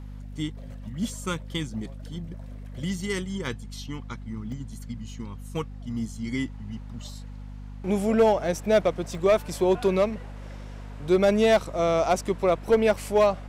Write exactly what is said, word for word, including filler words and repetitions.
T huit cent quinze mètres cubes, lisière li addiction ak yon li distribution en fonte qui mesurait huit pouces. Nous voulons un SNEP à Petit Goâve qui soit autonome, de manière euh, à ce que pour la première fois,